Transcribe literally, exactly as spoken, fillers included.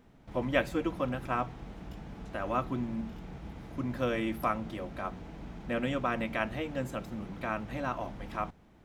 ผมอยากช่วยทุกคนนะครับแต่ว่าคุณคุณเคยฟังเกี่ยวกับแนวนโยบายในการให้เงินสนับสนุนการให้ลาออกไหมครับ